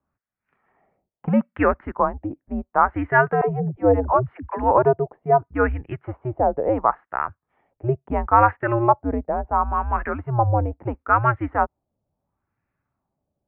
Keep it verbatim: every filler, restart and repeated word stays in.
Klikkiotsikointi viittaa sisältöihin, joiden otsikko luo odotuksia, joihin itse sisältö ei vastaa. Klikkien kalastelulla pyritään saamaan mahdollisimman moni klikkaamaan sisältöä.